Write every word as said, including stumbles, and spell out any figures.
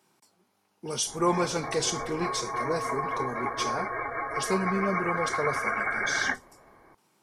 Les bromes en què s'utilitza el telèfon com a mitjà es denominen bromes telefòniques.